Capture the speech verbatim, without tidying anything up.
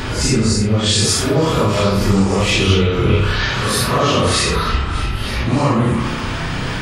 Сильно занимаешься спортом, там, ну, вообще же спрашивал всех. Может быть,